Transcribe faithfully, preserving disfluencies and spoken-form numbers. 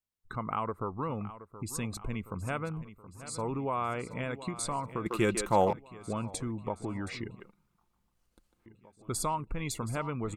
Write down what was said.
come out of her room, he sings Penny from Heaven, So Do I, and a cute song for the kids called One, Two, Buckle Your Shoe. The song Pennies from Heaven was